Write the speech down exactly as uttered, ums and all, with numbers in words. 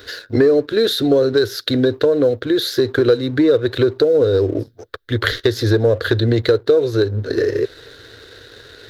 Mais en plus, moi, de- ce qui m'étonne en plus, c'est que la Libye, avec le temps, euh, ou plus précisément après deux mille quatorze,